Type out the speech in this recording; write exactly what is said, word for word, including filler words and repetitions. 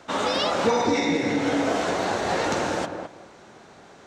ยกที่